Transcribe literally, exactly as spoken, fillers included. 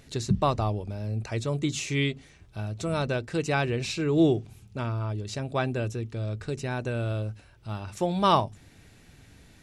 就是报道我们台中地区呃重要的客家人事物，那有相关的这个客家的啊、呃、风貌。